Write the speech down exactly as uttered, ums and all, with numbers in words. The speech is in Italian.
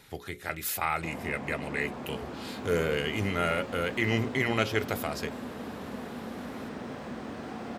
epoche califfali che abbiamo letto eh, in, eh, in, un, in una certa fase.